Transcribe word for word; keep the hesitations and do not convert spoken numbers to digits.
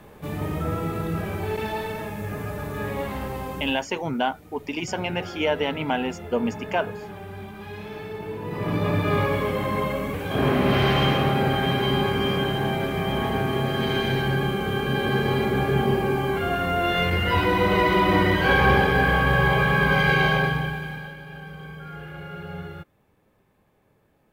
En la segunda, utilizan energía de animales domesticados.